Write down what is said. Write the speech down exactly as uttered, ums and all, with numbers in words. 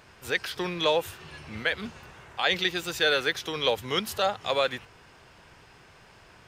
sechs Stunden Lauf Meppen. Eigentlich ist es ja der sechs Stunden Lauf Münster, aber die